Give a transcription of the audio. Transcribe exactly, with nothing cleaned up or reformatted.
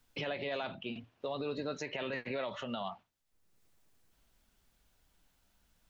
খেলা খেলে লাভ কি? তোমাদের উচিত হচ্ছে খেলা থেকে অপশন নেওয়া।